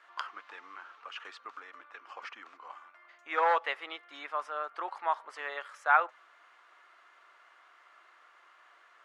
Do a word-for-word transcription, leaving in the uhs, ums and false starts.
Mit dem, das ist kein Problem, mit dem kannst du umgehen. Ja, definitiv. Also Druck macht man sich eigentlich selbst.